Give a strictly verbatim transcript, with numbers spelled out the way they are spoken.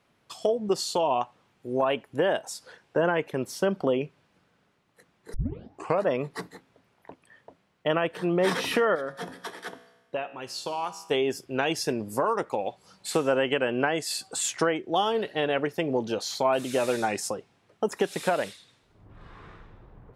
hold the saw like this. Then I can simply cutting, and I can make sure that my saw stays nice and vertical so that I get a nice straight line and everything will just slide together nicely. Let's get to cutting.